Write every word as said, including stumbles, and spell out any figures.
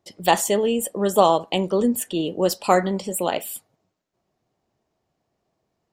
Vasily's resolve and Glinski was pardoned his life.